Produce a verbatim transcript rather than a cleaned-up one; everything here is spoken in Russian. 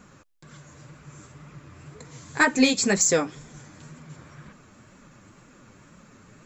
Отлично все.